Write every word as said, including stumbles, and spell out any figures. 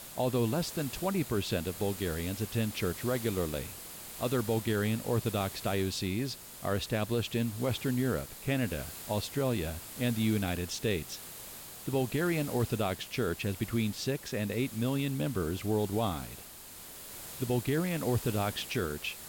although less than twenty percent of Bulgarians attend church regularly. Other Bulgarian Orthodox dioceses are established in Western Europe, Canada, Australia, and the United States. The Bulgarian Orthodox Church has between six and eight million members worldwide. The Bulgarian Orthodox Church